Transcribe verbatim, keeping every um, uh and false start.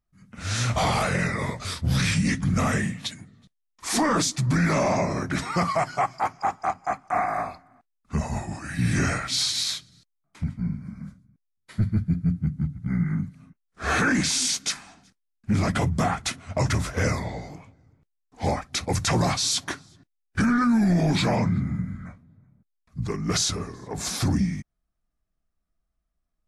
I'll reignite. First blood! Oh, yes. Haste! Like a bat out of hell. Heart of Tarrasque. Illusion! The lesser of three.